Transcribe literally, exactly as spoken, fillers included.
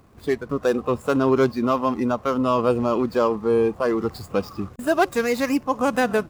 Przyjdę tutaj na tą scenę urodzinową i na pewno wezmę udział w całej uroczystości. Zobaczymy, jeżeli pogoda do,